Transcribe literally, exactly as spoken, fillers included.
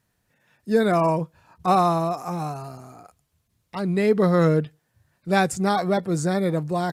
you know, uh, uh, a neighborhood that's not representative of black